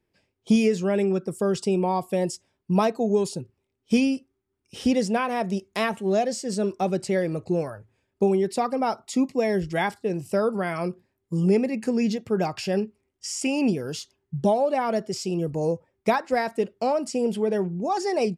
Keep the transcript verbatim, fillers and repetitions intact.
He is running with the first team offense. Michael Wilson, he he does not have the athleticism of a Terry McLaurin. But when you're talking about two players drafted in the third round, limited collegiate production, seniors, balled out at the Senior Bowl, got drafted on teams where there wasn't a